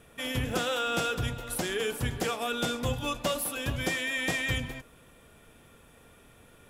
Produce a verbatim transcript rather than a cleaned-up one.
هادك سيفك عالمغتصبين